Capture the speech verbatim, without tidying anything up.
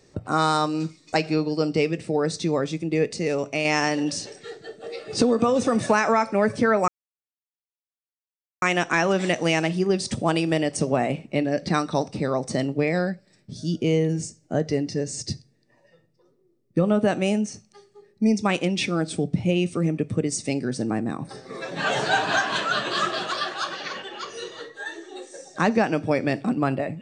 Um, I Googled him, David Forrest, two R's, you can do it too. And so we're both from Flat Rock, North Carolina. I live in Atlanta. He lives twenty minutes away in a town called Carrollton, where he is a dentist. You'll know what that means? It means my insurance will pay for him to put his fingers in my mouth. I've got an appointment on Monday.